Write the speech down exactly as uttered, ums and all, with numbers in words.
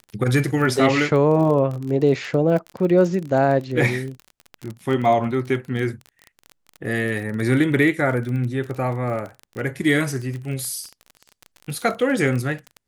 Enquanto a gente conversava, deixou, me deixou na curiosidade aí. Foi mal, não deu tempo mesmo. É, mas eu lembrei, cara, de um dia que eu tava. Eu era criança, tinha tipo uns, uns quatorze anos, vai.